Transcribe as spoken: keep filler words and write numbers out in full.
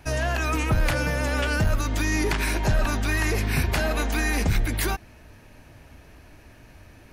better man I'll ever be, ever be, ever be.